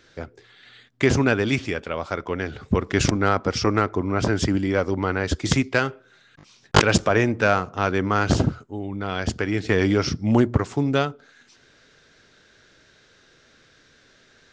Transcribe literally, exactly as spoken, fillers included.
que es una delicia trabajar con él, porque es una persona con una sensibilidad humana exquisita, transparenta además una experiencia de Dios muy profunda,